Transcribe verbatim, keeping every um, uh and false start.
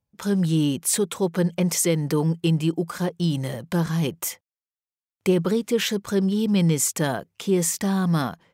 Premier zur Truppenentsendung in die Ukraine bereit. Der britische Premierminister Keir Starmer